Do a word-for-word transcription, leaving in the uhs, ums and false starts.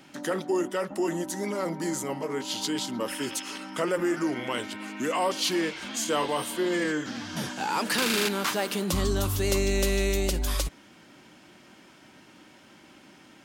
Kanboy kanboy ngithi nginangibizi ngama registration bafethu khala belungu manje we out here siyabafela. I'm coming off like an elevator.